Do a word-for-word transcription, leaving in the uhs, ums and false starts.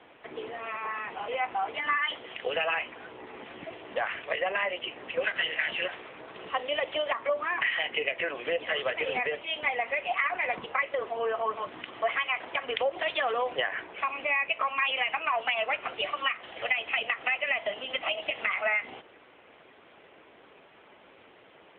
Chị là ở ở Gia Lai. Ủa Gia Lai. Dạ, vậy Gia Lai thì chị thiếu gặp thầy nào chưa? Hình như là chưa gặp luôn á. À, chưa gặp chưa đủ viên thầy và chưa đủ viên. Riêng này là cái cái áo này là chị bay từ hồi hồi hồi, hồi hai nghìn không trăm mười bốn tới giờ luôn. Dạ. Xong ra cái con may là nó màu mè quá, xong chị không mặc. Bữa này thầy mặc ra cái là tự nhiên cái thấy cái trên mạng là